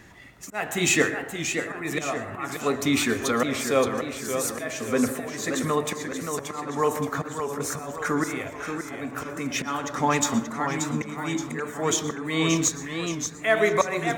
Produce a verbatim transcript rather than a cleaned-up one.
It's not a t-shirt. Not a t-shirt. Everybody's got a box full of t-shirts, all right? So, so special. Been to forty-six military bases around the world, from Kosovo to South Korea. I've been collecting challenge coins from Army, Navy, Air Force, Marines. Everybody who's